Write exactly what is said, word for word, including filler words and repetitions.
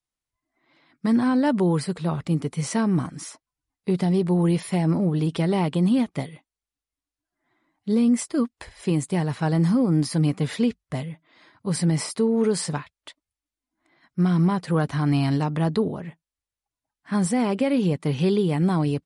Men alla bor såklart inte tillsammans, utan vi bor i fem olika lägenheter. Längst upp finns det i alla fall en hund som heter Flipper och som är stor och svart. Mamma tror att han är en labrador. Hans ägare heter Helena och är